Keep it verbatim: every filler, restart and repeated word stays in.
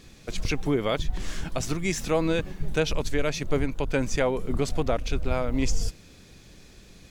przypływać, a z drugiej strony też otwiera się pewien potencjał gospodarczy dla miejsc